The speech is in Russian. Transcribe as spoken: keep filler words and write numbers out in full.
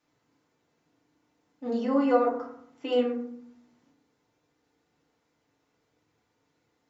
нью йорк фильм